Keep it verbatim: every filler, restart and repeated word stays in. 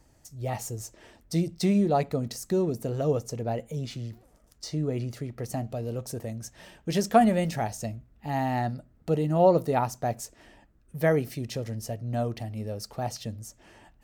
yeses. Do, do you like going to school was the lowest at about eighty-two, eighty-three percent by the looks of things, which is kind of interesting. Um, but in all of the aspects, very few children said no to any of those questions.